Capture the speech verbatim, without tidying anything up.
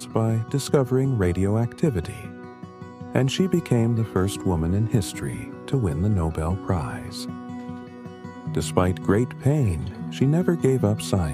by discovering radioactivity, and she became the first woman in history to win the Nobel Prize. Despite great pain, she never gave up science.